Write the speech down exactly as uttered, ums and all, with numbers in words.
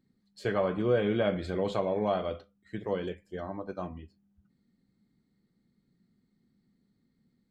segavad jõe ülemisel osal olevad hüdroelektrijaamade tammid.